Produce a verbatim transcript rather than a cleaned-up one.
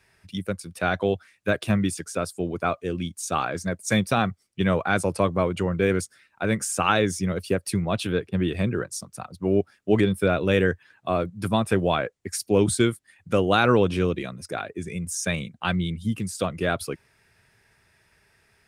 defensive tackle that can be successful without elite size. And at the same time, you know, as I'll talk about with Jordan Davis, I think size, you know, if you have too much of it, can be a hindrance sometimes. But we'll we'll get into that later. Uh, Devonte Wyatt, explosive. The lateral agility on this guy is insane. I mean, he can stunt gaps like